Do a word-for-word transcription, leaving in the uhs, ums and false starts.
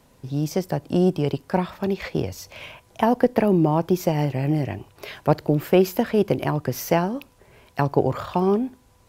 Jesus, dat U deur die krag van die Gees elke traumatiese herinnering wat kom vestig het in elke sel, elke orgaan,